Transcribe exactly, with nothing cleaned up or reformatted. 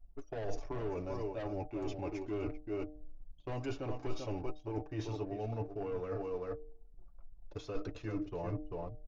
fall through, and then that won't do as much good. Good. So I'm just going to put some little pieces of aluminum foil there to set the cubes on. on.